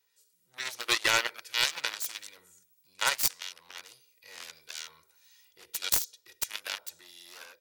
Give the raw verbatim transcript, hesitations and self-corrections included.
reasonably young at the time, and I was earning a nice amount of money, and um, it just, it turned out to be uh,